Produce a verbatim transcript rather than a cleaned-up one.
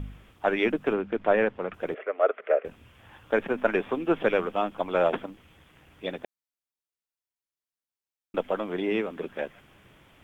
அதை எடுக்கிறதுக்கு தயாரிப்பாளர் கடைசியில் மறுத்துட்டாரு. கடைசியில் தன்னுடைய சொந்த செலவில் தான் கமலஹாசன் எனக்கு அந்த படம் வெளியே வந்திருக்காரு.